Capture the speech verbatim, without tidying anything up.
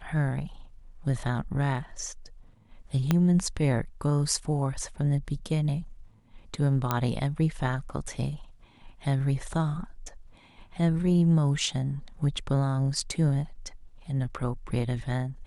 hurry, without rest. The human spirit goes forth from the beginning to embody every faculty, every thought, every emotion which belongs to it in appropriate event.